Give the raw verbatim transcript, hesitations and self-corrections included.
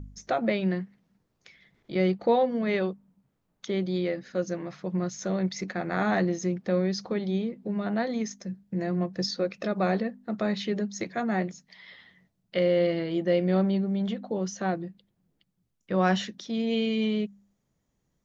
está bem, né. E aí, como eu queria fazer uma formação em psicanálise, então eu escolhi uma analista, né, uma pessoa que trabalha a partir da psicanálise. Eh, e daí meu amigo me indicou, sabe. Eu acho que